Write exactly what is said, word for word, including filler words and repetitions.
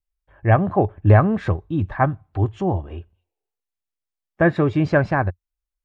然后两手一摊不作为。当手心向下的